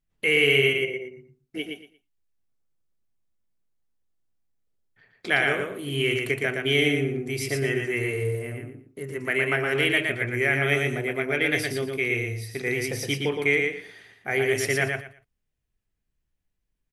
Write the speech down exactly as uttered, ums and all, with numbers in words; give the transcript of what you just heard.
Eh, sí, claro, y el que también dicen el de, el de María Magdalena, que en realidad no es de María Magdalena, sino que se le dice así porque hay una escena